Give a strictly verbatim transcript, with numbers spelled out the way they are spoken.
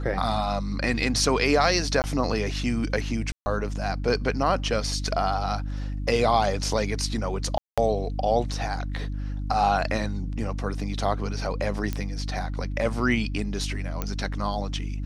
Okay. Um, and, and so A I is definitely a huge a huge part of that, but but not just uh, A I. It's like it's you know it's all all tech. Uh, and you know part of the thing you talk about is how everything is tech. Like every industry now is a technology.